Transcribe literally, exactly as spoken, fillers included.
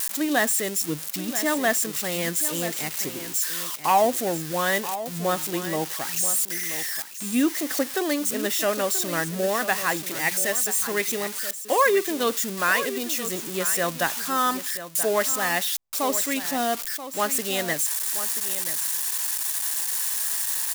Monthly lessons with detailed lesson plans and activities, all for one monthly low price. You can click the links in the show notes to learn more about how you can access this curriculum, or you can go to myadventuresinESL.com forward slash close free club. Once again, that's